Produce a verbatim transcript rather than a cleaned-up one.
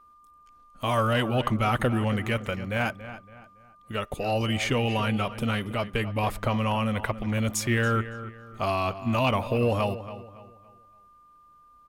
All right, welcome back everyone to Get the Net. We got a quality show lined up tonight. We got Big Buff coming on in a couple minutes here. Uh, not a whole hell